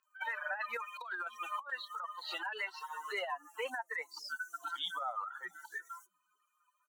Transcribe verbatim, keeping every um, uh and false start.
de radio con los mejores profesionales de Antena tres. ¡Viva la gente!